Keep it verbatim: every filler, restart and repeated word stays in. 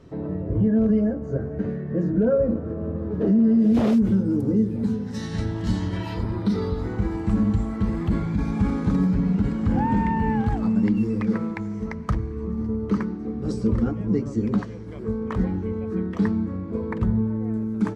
You know the answer is blowing in the wind. How many years must a man exist?